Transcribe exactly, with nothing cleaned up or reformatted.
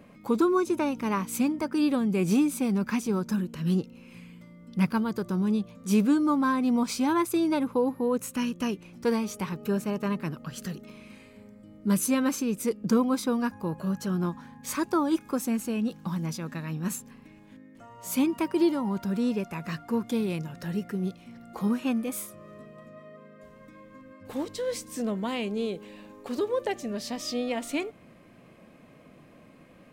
子供時代から選択理論で人生の舵を取るために、仲間と共に自分も周りも幸せになる方法を伝えたいと題して発表された中のお一人、松山市立道後小学校校長の佐藤育子先生にお話を伺います。選択理論を取り入れた学校経営の取り組み後編です。校長室の前に子どもたちの写真や選